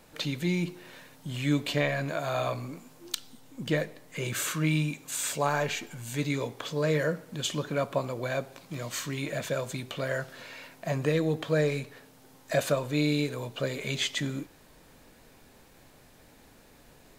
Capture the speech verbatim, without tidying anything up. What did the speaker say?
T V, you can um, get a free Flash video player. Just look it up on the web, you know, free F L V player, and they will play F L V, they will play H two